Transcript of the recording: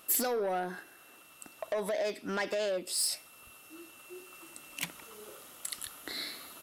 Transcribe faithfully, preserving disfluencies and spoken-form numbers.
floor over at my dad's.